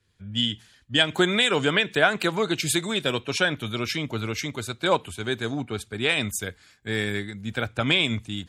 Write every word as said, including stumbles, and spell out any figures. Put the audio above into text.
di Bianco e Nero. Ovviamente anche a voi che ci seguite all'ottocento zero cinque zero cinque settantotto, se avete avuto esperienze eh, di trattamenti